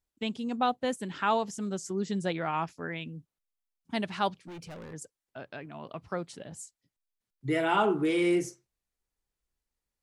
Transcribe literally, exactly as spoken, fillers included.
thinking about this, and how have some of the solutions that you're offering kind of helped retailers, uh, you know, approach this? There are ways